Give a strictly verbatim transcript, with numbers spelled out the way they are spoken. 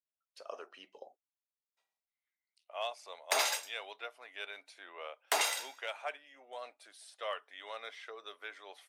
to other people. Awesome, awesome. Yeah, we'll definitely get into uh, Mooka. How do you want to start? Do you want to show the visuals